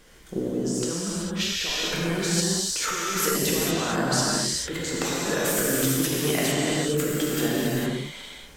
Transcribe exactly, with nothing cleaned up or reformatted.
Wisdom, sharpness, truth into our lives, because part of forgiving as we forgiven